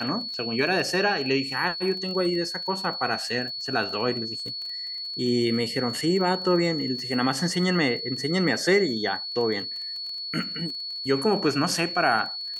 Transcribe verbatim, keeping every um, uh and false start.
¿no? Según yo era de cera, y le dije, ah, yo tengo ahí de esa cosa para hacer, se las doy, les dije. Y me dijeron, sí, va, todo bien. Y les dije, nada más enséñenme, enséñenme a hacer y ya, todo bien. Yo como, pues, no sé, para,